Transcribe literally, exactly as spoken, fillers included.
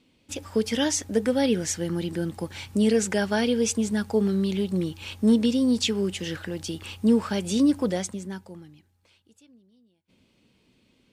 Хоть раз договорила своему ребенку: не разговаривай с незнакомыми людьми, не бери ничего у чужих людей, не уходи никуда с незнакомыми.